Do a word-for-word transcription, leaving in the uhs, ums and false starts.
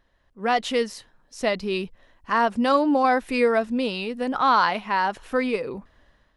"Wretches," said he, "have no more fear of me than I have for you."